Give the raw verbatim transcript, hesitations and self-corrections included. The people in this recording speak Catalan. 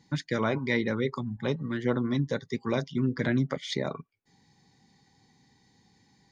Un esquelet gairebé complet, majorment articulat i un crani parcial.